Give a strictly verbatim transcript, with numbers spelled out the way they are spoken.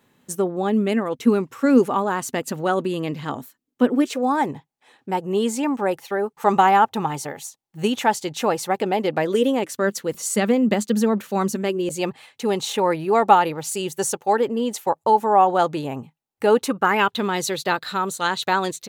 is the one mineral to improve all aspects of well-being and health. But which one? Magnesium Breakthrough from Bioptimizers, the trusted choice recommended by leading experts with seven best-absorbed forms of magnesium to ensure your body receives the support it needs for overall well-being. Go to bioptimizers dot com slash balanced